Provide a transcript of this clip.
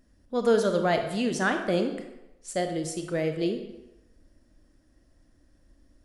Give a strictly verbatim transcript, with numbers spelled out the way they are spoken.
"Well, those are the right views, I think," said Lucy gravely.